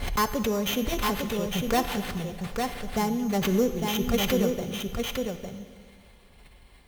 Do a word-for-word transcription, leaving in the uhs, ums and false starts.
At the door she did at the door she breathlessly, breathless. Then resolutely she pushed it open. She pushed it open.